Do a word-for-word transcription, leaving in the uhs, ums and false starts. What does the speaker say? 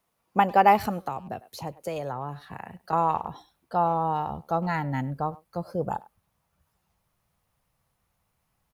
มันก็ได้คำตอบแบบชัดเจนแล้วอะค่ะ ก็ ก็ ก็งานนั้นก็ ก็คือแบบ